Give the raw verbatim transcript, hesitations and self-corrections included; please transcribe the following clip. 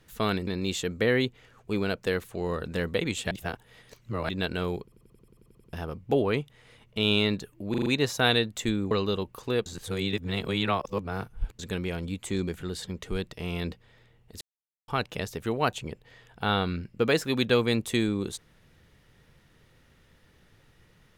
Fun and Anisha Berry. We went up there for their baby shower. Bro, I did not know I have a boy. And we, we decided to record a little clip. So you didn't what you all thought about. It's going to be on YouTube if you're listening to it. And it's a podcast if you're watching it. Um, but basically we dove into